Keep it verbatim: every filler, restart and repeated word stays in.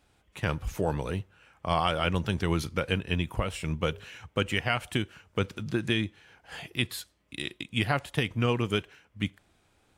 Kemp formally. Uh, I, I don't think there was any question, but but you have to. But the, the it's you have to take note of it be,